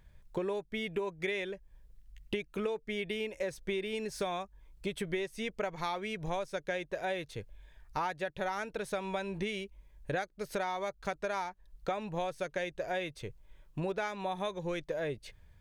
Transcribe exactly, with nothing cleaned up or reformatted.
Clopidogrel ticlopidine aspirin सँ किछु बेसी प्रभावी भऽ सकैत अछि आ जठरान्त्र सम्बन्धी रक्तस्रावक खतरा कम भऽ सकैत अछि, मुदा महग होइत अछि।